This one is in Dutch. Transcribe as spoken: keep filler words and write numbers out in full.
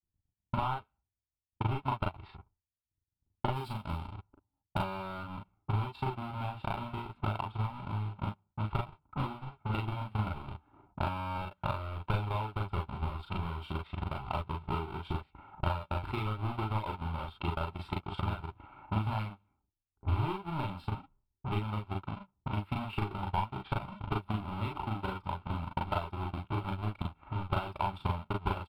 Maar niet altijd is het. Dat is een ding. Uh, weet je, die mensen eigenlijk bij Amsterdam een een vrouw komen, Lilian Vermeulen. Ten Wal werd ook nog wel eens een selectie gedaan uit of zich. Gerard Hoebe dan ook nog wel eens een keer uit die stippels schrijven. Die zijn heel veel mensen binnen het boeken die financieel onafhankelijk zijn. Dat die een heel goed werk van doen om buiten de boeken terug met Wiki, buiten Amsterdam, op